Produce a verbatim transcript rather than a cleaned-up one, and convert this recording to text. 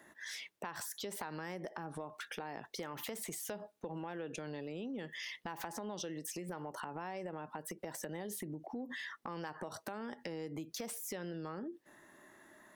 parce que ça m'aide à voir plus clair. Puis en fait, c'est ça pour moi le journaling. La façon dont je l'utilise dans mon travail, dans ma pratique personnelle, c'est beaucoup en apportant euh, des questionnements